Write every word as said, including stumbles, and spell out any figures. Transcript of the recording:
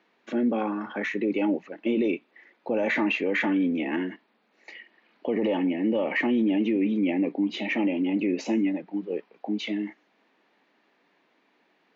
分吧，还是 六点五 分 A 类，过来上学上一年或者两年的，上一年就有一年的工签，上两年就有三年的工作工签。